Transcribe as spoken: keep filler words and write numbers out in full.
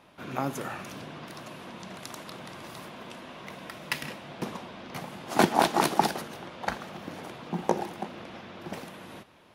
another.